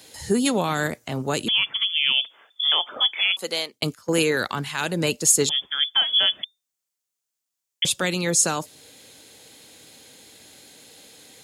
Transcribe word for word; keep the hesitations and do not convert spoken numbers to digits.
who you are and what you confident and clear on how to make decisions. Spreading yourself